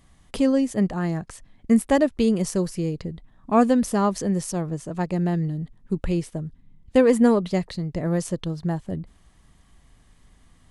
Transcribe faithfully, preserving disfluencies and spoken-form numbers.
Achilles and Ajax, instead of being associated, are themselves in the service of Agamemnon, who pays them. There is no objection to Aristotle's method.